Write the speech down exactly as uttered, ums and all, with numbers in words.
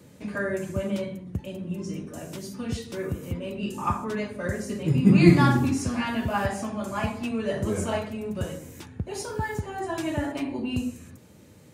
Encourage women in music, like just push through it. It may be awkward at first, it may be weird not to be surrounded by someone like you or that looks yeah. like you, but there's some nice guys out here that I think will be